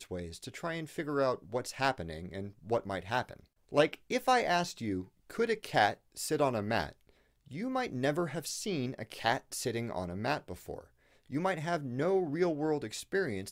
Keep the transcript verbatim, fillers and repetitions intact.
ways to try and figure out what's happening and what might happen. Like, if I asked you, could a cat sit on a mat? You might never have seen a cat sitting on a mat before. You might have no real-world experience